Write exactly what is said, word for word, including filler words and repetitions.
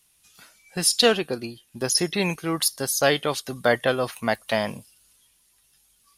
Historically, the city includes the site of the Battle of Mactan.